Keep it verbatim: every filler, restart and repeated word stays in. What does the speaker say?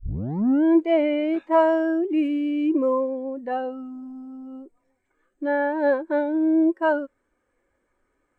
để thơ đi mô đầu na khơ